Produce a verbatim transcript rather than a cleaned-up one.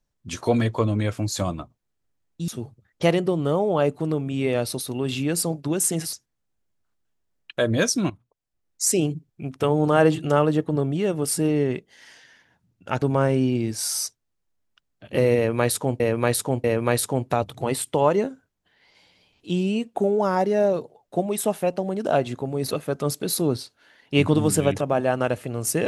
De como a economia funciona. Isso, querendo ou não, a economia e a sociologia são duas ciências. É mesmo? Sim, então na área de- na aula de economia você há mais é, mais, con- é, mais, con- é, mais contato com a história e com a área, como isso afeta a humanidade, como isso afeta as pessoas. E aí, quando você vai Entendi. trabalhar na área financeira,